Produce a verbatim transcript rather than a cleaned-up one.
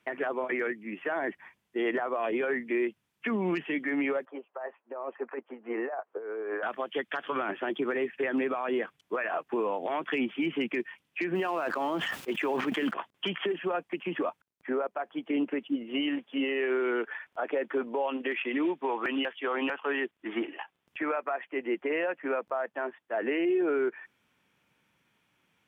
avec la variole du singe, et la variole de tout ce gummiwa qui se passe dans ce petit île-là. Euh, à partir de quatre-vingt-cinq, il fallait fermer les barrières. Voilà, pour rentrer ici, c'est que tu venais en vacances et tu refoutais le camp. Qui que ce soit que tu sois. Tu vas pas quitter une petite île qui est euh, à quelques bornes de chez nous pour venir sur une autre île. Tu vas pas acheter des terres, tu vas pas t'installer... Euh,